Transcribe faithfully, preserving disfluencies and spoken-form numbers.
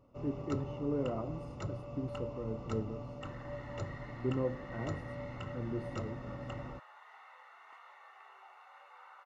It initially runs as two separate rivers, the North Esk and the South Esk.